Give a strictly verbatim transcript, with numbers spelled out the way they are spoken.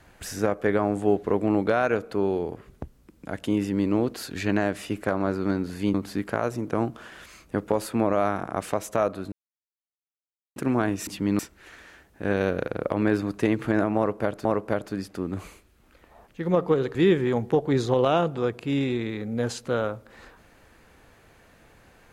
precisar pegar um voo para algum lugar, eu tô a quinze minutos, Geneve fica a mais ou menos vinte minutos de casa, então eu posso morar afastado mais vinte minutos. É, ao mesmo tempo, eu ainda moro perto, moro perto de tudo. Diga uma coisa, vive um pouco isolado aqui nesta